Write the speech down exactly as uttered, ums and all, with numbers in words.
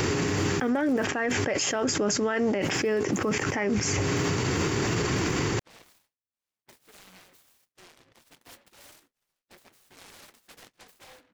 Among the five pet shops was one that failed both times.